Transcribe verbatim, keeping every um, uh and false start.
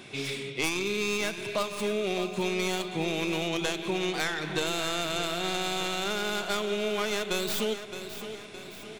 إن يثقفوكم يكونوا لكم أعداء ويبسط